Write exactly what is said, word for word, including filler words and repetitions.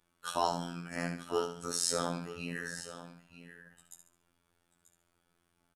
Come and put the sum here.